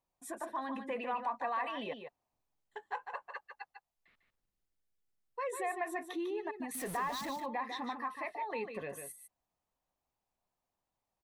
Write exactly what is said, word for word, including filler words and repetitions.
Você está falando que teria uma papelaria? Pois é, mas aqui na minha cidade tem um lugar que chama Café com Letras.